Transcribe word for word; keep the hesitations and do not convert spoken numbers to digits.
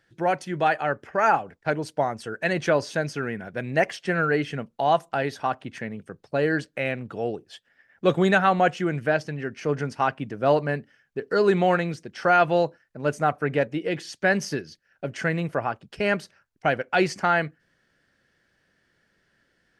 Brought to you by our proud title sponsor, N H L Sense Arena, the next generation of off-ice hockey training for players and goalies. Look, we know how much you invest in your children's hockey development, the early mornings, the travel, and let's not forget the expenses of training for hockey camps, private ice time.